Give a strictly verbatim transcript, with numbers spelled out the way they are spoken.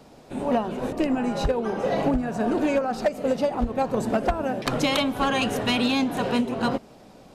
La termină liceul, pune să lucre, eu la șaisprezece ani am lucrat în ospitală. Cerem fără experiență pentru că